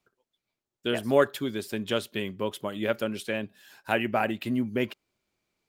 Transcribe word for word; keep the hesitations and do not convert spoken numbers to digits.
There's yes. more to this than just being book smart. You have to understand how your body, can you make